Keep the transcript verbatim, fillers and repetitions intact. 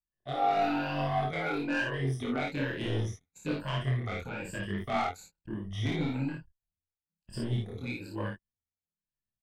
Uh, doesn't matter. His director is still contracted by twentieth Century Fox through June, so he can complete his work.